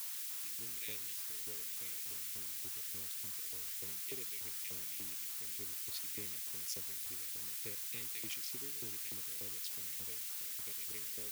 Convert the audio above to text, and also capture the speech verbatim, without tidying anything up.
L'Umbria è il nostro giovane calido, noi torniamo sempre volentieri e cerchiamo di diffondere il più possibile il nostro messaggio musicale, ma per tante vicissitudini ci siamo trovati a suonare eh, per la prima volta